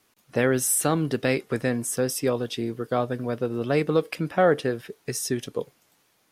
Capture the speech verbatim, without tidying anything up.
There is some debate within sociology regarding whether the label of comparative is suitable.